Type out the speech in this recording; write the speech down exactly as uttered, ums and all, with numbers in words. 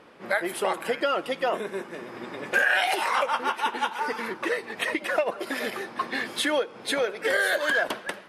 Keep, so, keep going, keep going. keep, keep going. Chew it, chew it. It gets sweeter.